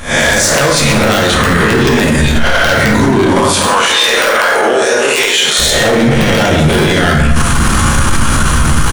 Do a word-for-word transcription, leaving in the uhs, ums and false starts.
As calcium rise from your demand, I concluded once more to take out my old allegations. Having been guiding to the Army.